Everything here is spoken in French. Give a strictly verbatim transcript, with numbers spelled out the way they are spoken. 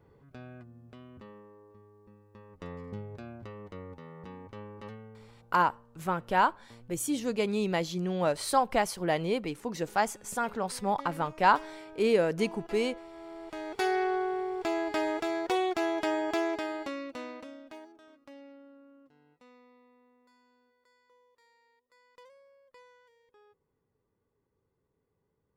à vingt K, ben si je veux gagner, imaginons, cent K sur l'année, ben il faut que je fasse cinq lancements à vingt K et euh, découper.